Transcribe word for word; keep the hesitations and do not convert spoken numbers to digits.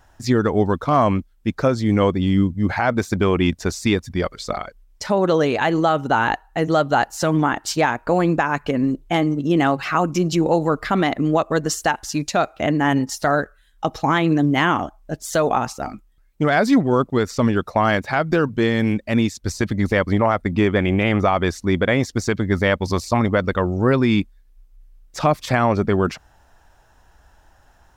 easier to overcome because you know that you you have this ability to see it to the other side. Totally. I love that. I love that so much. Yeah. Going back and, and, you know, how did you overcome it and what were the steps you took, and then start applying them now? That's so awesome. You know, as you work with some of your clients, have there been any specific examples? You don't have to give any names, obviously, but any specific examples of somebody who had like a really tough challenge that they were